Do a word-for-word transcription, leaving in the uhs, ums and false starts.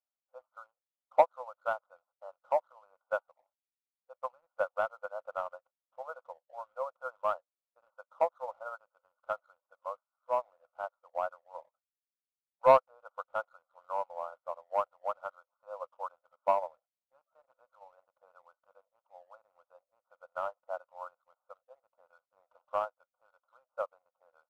history, cultural attractions, and culturally accessible. It believes that rather than economic, political, or military might, it is the cultural heritage of these countries that most strongly impacts the wider world. Raw data for countries were normalized on a one to one hundred scale according to the following. Each individual indicator was given equal weighting within each of the nine categories, with some indicators being comprised of two to three sub-indicators